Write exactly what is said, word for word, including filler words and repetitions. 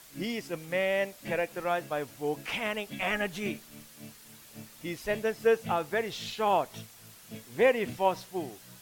He is a man characterized by volcanic energy. His sentences are very short, very forceful,